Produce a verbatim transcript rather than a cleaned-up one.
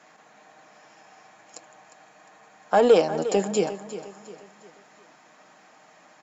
але ну ты где